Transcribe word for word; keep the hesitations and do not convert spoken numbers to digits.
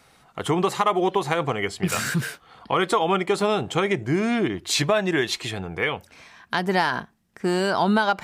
조금 더 살아보고 또 사연 보내겠습니다. 어릴 적 어머니께서는 저에게 늘 집안일을 시키셨는데요. 아들아, 그 엄마가